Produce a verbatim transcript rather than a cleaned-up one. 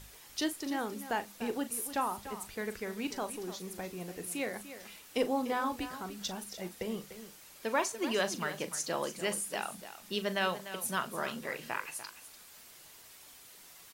just announced that it would stop its peer-to-peer retail solutions by the end of this year. It will now become just a bank. The rest of the U S market still exists, though, even though it's not growing very fast.